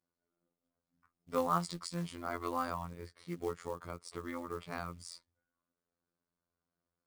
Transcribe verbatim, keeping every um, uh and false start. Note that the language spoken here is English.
The last extension I rely on is keyboard shortcuts to reorder tabs.